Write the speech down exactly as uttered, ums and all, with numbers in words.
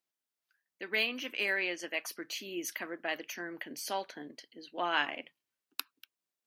The range of areas of expertise covered by the term consultant is wide.